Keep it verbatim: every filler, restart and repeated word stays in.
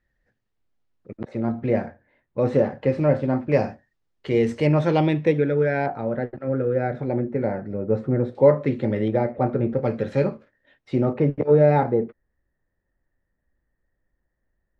Versión ampliada. O sea, ¿qué es una versión ampliada? Que es que no solamente yo le voy a, ahora yo no le voy a dar solamente la- los dos primeros cortes y que me diga cuánto necesito para el tercero, sino que yo voy a dar de